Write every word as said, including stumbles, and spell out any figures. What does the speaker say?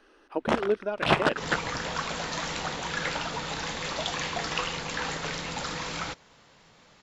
How can it live without a head?